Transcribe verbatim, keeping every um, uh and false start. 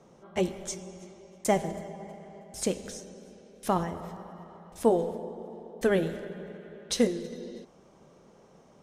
eight, seven, six, five, four, three, two,